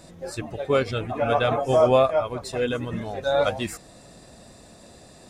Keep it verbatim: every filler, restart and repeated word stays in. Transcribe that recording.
C'est pourquoi j'invite Madame Auroi à retirer l'amendement. À défaut